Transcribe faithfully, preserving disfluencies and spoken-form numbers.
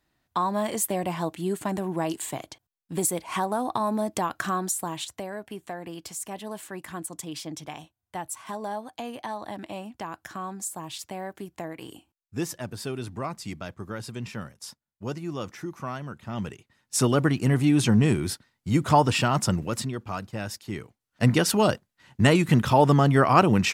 Alma is there to help you find the right fit. Visit helloalma.com slash therapy thirty to schedule a free consultation today. That's helloalma dot com slash therapy thirty. This episode is brought to you by Progressive Insurance. Whether you love true crime or comedy, celebrity interviews or news, you call the shots on what's in your podcast queue. And guess what? Now you can call them on your auto insurance